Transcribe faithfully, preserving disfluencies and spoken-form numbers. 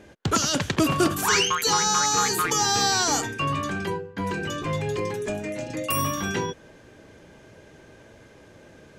Фантазма!